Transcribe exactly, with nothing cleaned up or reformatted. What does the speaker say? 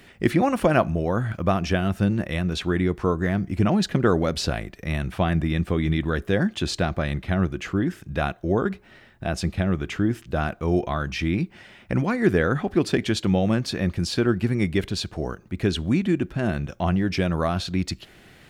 If you want to find out more about Jonathan and this radio program, you can always come to our website and find the info you need right there. Just stop by encounter the truth dot org. That's encounter the truth dot org. And while you're there, hope you'll take just a moment and consider giving a gift of support, because we do depend on your generosity to